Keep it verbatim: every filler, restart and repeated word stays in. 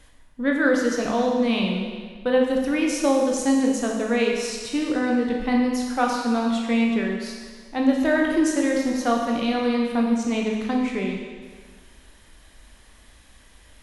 Rivers is an old name, but of the three sole descendants of the race, two earn the dependence crust among strangers, and the third considers himself an alien from his native country.